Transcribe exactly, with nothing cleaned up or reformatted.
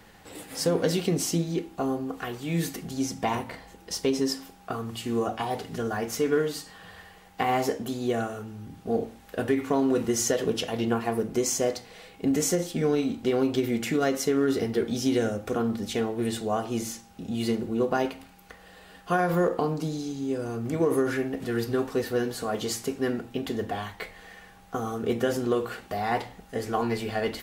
So as you can see, um, I used these back spaces um, to uh, add the lightsabers, as the, um, well, a big problem with this set, which I did not have with this set. In this set, you only they only give you two lightsabers, and they're easy to put on the General Grievous while he's using the wheel bike. However, on the uh, newer version, there is no place for them, so I just stick them into the back. Um, it doesn't look bad as long as you have it